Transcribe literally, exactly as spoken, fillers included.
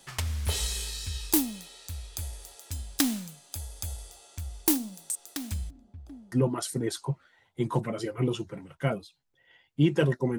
Lo más fresco en comparación a los supermercados. Y te recomiendo